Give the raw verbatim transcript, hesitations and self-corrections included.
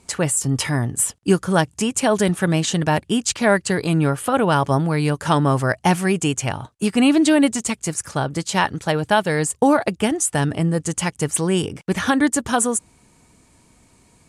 twists and turns. You'll collect detailed information about each character in your photo album where you'll comb over every detail. You can even join a detectives club to chat and play with others or against them in the Detectives League. With hundreds of puzzles